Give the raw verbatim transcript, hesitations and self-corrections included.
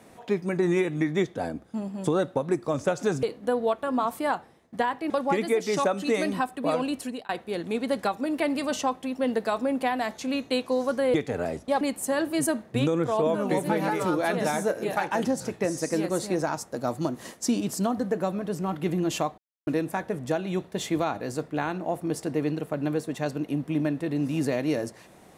treatment in this time, mm-hmm. so that public consciousness. The water mafia, that in, but why does the shock treatment have to be only through the I P L? Maybe the government can give a shock treatment. The government can actually take over the. Right. Yeah, itself is a big no, no, problem. If I have to, and yes. that, yeah. I'll just take ten seconds yes, because yes. she has asked the government. See, it's not that the government is not giving a shock. In fact, if Jal Yukta Shivar is a plan of Mister Devendra Fadnavis which has been implemented in these areas,